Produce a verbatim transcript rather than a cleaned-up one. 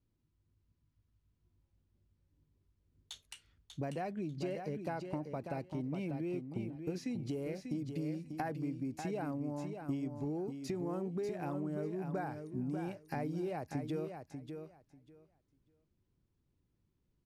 Badagry jẹ́ ẹ̀ka kan pàtàkì ní ìlú Èkó, ó sì jẹ́ ibi agbègbè tí àwọn Ìgbò tí wọ́n ń gbé àwọn ẹrú gbà ní ayé àtijọ́.